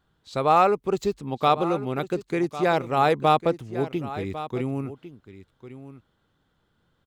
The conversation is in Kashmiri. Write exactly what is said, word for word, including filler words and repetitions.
سوال پر٘ژھِتھ ، مُقابلہٕ مُنعقد کٔرِتھ یا رائے باپتھ ووٹنگ کٔرِتھ كرِیوُن